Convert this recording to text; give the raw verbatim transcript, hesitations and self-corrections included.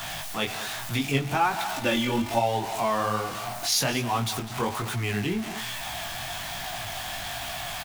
Like the impact that you and Paul are setting onto the broker community